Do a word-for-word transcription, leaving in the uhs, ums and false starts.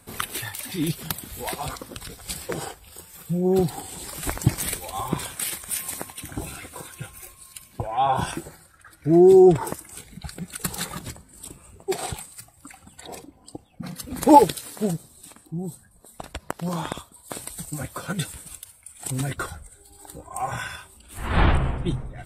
Wow. Uh. Wow. Oh my God. Wow. Uh. Oh. Oh. Oh. Wow. Oh my God. Oh my God. Wow. Yeah.